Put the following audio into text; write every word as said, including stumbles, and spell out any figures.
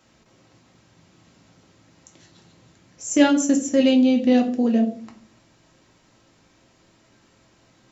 сеанс исцеления биополя